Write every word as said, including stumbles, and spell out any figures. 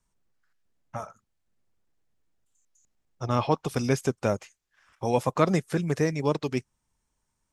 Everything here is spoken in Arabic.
ه- انا هحطه في الليست بتاعتي. هو فكرني بفيلم تاني برضه